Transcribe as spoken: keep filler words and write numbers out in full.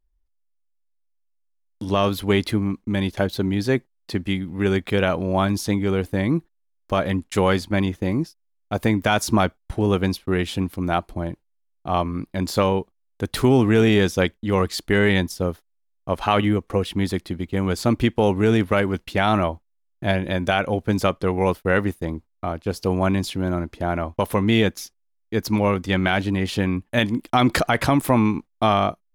loves way too many types of music to be really good at one singular thing, but enjoys many things. I think that's my pool of inspiration from that point. Um, and so the tool really is like your experience of of how you approach music to begin with. Some people really write with piano, and, and that opens up their world for everything, uh, just the one instrument on a piano. But for me, it's it's more of the imagination. And I'm I come from uh,